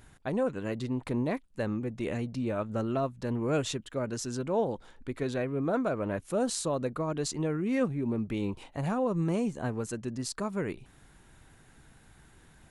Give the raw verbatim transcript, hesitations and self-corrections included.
I know that I didn't connect them with the idea of the loved and worshipped goddesses at all, because I remember when I first saw the goddess in a real human being and how amazed I was at the discovery.